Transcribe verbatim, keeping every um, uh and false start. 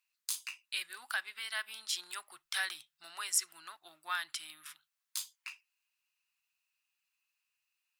Ebiwuka bibeera bingi nnyo ku ttale mu mwezi guno ogwa Ntenvu.